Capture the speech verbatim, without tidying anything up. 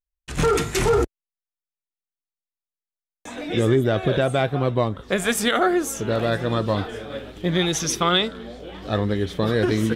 Yo, leave that. Put that back in my bunk. Is this yours? Put that back in my bunk. You think this is funny? I don't think it's funny. I think you,